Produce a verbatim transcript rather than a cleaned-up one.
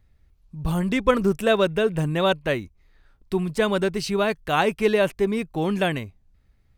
भांडी पण धुतल्याबद्दल धन्यवाद ताई. तुमच्या मदतीशिवाय काय केले असते मी कोण जाणे.